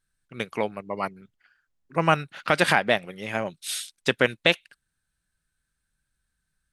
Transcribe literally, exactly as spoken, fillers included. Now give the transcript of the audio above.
หนึ่งกลมมันประมาณประมาณเขาจะขายแบ่งแบบนี้ครับผมจะเป็นเป๊ก